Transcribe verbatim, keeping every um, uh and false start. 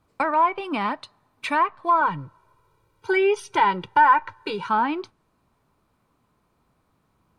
Arriving at track one. Please stand back behind